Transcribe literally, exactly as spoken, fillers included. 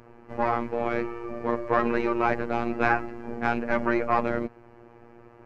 farm boy were firmly united on that and every other